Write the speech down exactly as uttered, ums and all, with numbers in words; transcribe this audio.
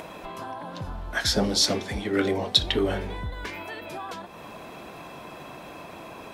Exam is something you really want to do, and